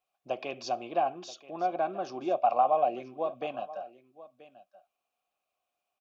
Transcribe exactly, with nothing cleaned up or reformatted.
D'aquests emigrants, una gran majoria parlava la llengua vèneta.